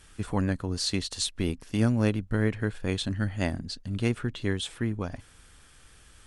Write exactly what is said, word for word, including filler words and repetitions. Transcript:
Before Nicholas ceased to speak, the young lady buried her face in her hands and gave her tears free way.